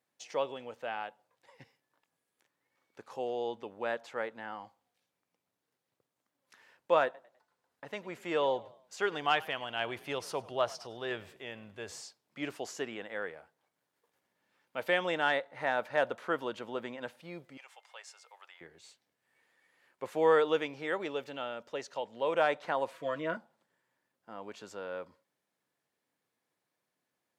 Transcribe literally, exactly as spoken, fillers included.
struggling with that. The cold, the wet right now. But I think we feel, certainly my family and I, we feel so blessed to live in this beautiful city and area. My family and I have had the privilege of living in a few beautiful places over the years. Before living here, we lived in a place called Lodi, California, uh, which is a